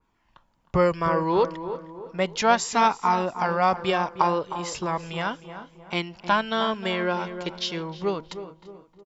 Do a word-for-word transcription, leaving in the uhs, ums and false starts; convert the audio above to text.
Burma Road, Madrasah Al Arabiah Al Islamiah, and Tanah Merah Kechil Road.